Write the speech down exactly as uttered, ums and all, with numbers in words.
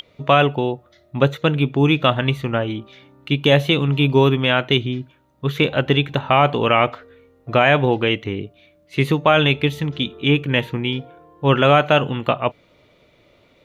गोपाल को बचपन की पूरी कहानी सुनाई कि कैसे उनकी गोद में आते ही उसके अतिरिक्त हाथ और आँख गायब हो गए थे। शिशुपाल ने कृष्ण की एक न सुनी और लगातार उनका